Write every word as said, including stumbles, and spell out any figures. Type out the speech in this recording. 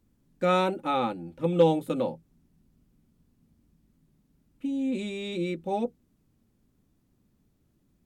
การอ่านทำนองสนอพี่พบ